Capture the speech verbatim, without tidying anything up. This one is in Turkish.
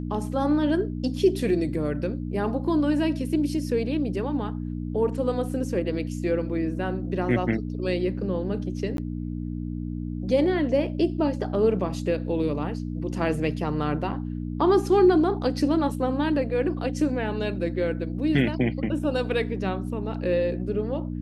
aslanların iki türünü gördüm. Yani bu konuda o yüzden kesin bir şey söyleyemeyeceğim ama ortalamasını söylemek istiyorum bu yüzden. Biraz daha tutturmaya yakın olmak için. Genelde ilk başta ağırbaşlı oluyorlar bu tarz mekanlarda. Ama sonradan açılan aslanlar da gördüm, açılmayanları da gördüm. Bu yüzden burada sana bırakacağım sana e, durumu.